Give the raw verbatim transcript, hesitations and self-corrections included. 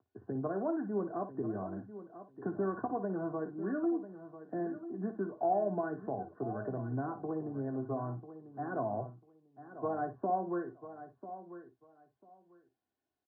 thing, but I wanted to do an update on it because there were a couple of things I was like, really? And this is all my fault, for the record. I'm not blaming Amazon at all, but I saw where, but I saw where, but I saw where.